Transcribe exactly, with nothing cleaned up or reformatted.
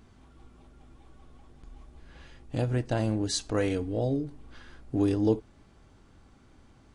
Every time we spray a wall, we look